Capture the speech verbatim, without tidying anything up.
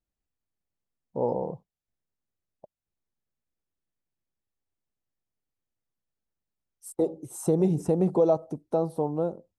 O! Se- Semih Semih gol attıktan sonra